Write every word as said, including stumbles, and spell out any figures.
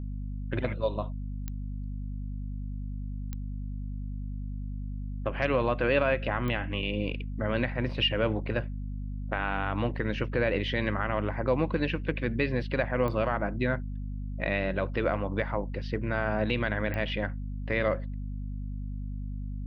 بجد والله. طب حلو والله. طب ايه رايك يا عم، يعني بما ان احنا لسه شباب وكده، فممكن نشوف كده القرشين اللي معانا ولا حاجه، وممكن نشوف فكره بيزنس كده حلوه صغيره على قدنا. آه لو تبقى مربحه وتكسبنا، ليه ما نعملهاش يعني؟ إنت ايه رايك؟